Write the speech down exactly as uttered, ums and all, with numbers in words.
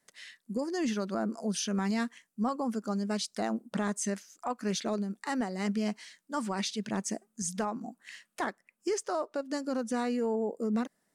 Głównym źródłem utrzymania mogą wykonywać tę pracę w określonym M L M-ie, no właśnie pracę z domu. Tak, jest to pewnego rodzaju